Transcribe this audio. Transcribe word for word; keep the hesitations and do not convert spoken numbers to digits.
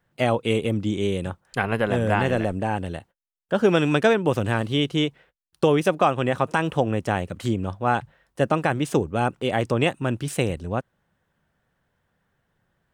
แอล เอ เอ็ม ดี เอ เนาะอ่าน่าจะแลมด้าน่าจะแลมด้านั่นแหละก็คือมันมันก็เป็นบทสนทนาที่ที่ตัววิศวกรคนนี้เขาตั้งธงในใจกับทีมเนาะว่าจะต้องการพิสูจน์ว่า เอ ไอ ตัวเนี้ยมันพิเศษหรือว่า